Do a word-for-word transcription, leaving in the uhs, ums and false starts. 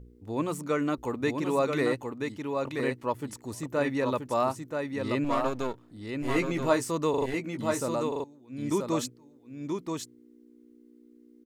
ಬೋನಸ್ಗಳ್ನ ಕೊಡ್ಬೇಕಿರುವಾಗ್ಲೇ ಕೊಡ್ಬೇಕಿರುವಾಗ್ಲೇ profits ಕುಸಿತಾ ಇವ್ಯಲ್ಲಪ್ಪ, ಏನ್ ಮಾಡೋದು, ಏನ್ ಹೇಗ್ ನಿಭಾಯಿಸೋದು ಹೇಗ್ ನಿಭಾಯಿಸೋದು ಒಂದು ತೋಚ್ ಒಂದು ತೋಚ್